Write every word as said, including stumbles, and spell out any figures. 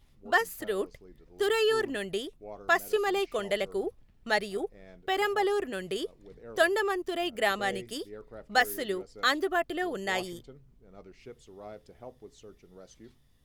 Bus route Thuraiyur నుండి పచ్చిమలై కొండలకు మరియు పెరంబలూర్ నుండి తొండమన్తురై గ్రామానికి బస్సులు అందుబాటులో ఉన్నాయి.